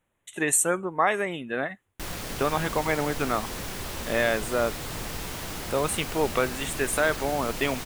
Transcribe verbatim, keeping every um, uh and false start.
estressando mais ainda, né? Então eu não recomendo muito não. É, exato. Então assim, pô, pra desestressar é bom. Eu tenho um